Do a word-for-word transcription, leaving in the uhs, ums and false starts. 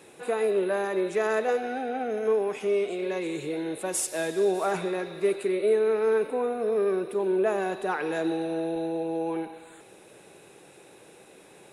إلا رجالا نوحي إليهم فاسألوا أهل الذكر إن كنتم لا تعلمون.